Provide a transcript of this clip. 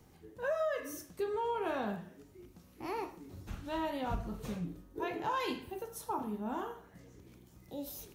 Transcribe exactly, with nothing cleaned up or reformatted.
Oh, it's Gamora. Very odd looking. Oi, oi, paid o torri fo.